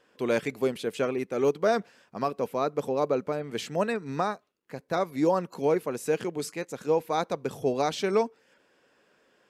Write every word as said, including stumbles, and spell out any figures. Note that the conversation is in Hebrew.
אולי הכי גבוהים שאפשר להתעלות בהם. אמרת הופעת בכורה ב-אלפיים ושמונה, מה כתב יוהאן קרויף על סרחיו בוסקץ אחרי הופעת הבכורה שלו?